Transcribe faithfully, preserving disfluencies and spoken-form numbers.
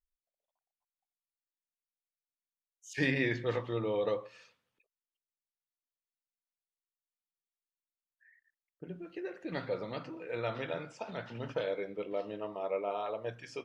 Sì, proprio loro. Volevo chiederti una cosa, ma tu la melanzana come fai a renderla meno amara? La, la metti sotto